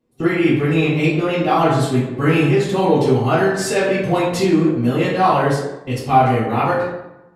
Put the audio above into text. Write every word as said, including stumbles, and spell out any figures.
three D bringing in eight million dollars this week, bringing his total to one hundred seventy point two million dollars. It's Padre Robert